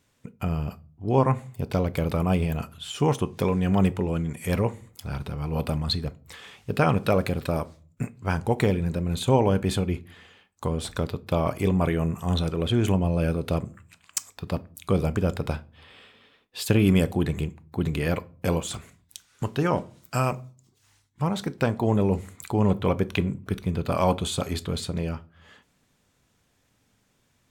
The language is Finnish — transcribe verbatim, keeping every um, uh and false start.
ää, vuoro, ja tällä kertaa on aiheena suostuttelun ja manipuloinnin ero. Lähdetään vähän luotaamaan sitä. Ja tämä on nyt tällä kertaa vähän kokeellinen tämmöinen solo-episodi, koska tota, Ilmari on ansaitulla syyslomalla, ja tota, tota, koitetaan pitää tätä striimiä kuitenkin, kuitenkin elossa. Mutta joo, ää, mä oon äskettäin kuunnellut, kuunnellut tuolla pitkin, pitkin tota autossa istuessani, ja